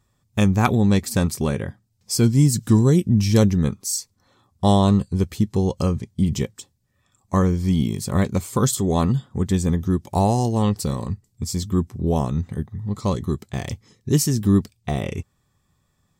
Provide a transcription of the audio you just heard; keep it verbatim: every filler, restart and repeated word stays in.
And that will make sense later. So these great judgments on the people of Egypt are these. All right, the first one, which is in a group all on its own, this is group one, or we'll call it group A. This is group A.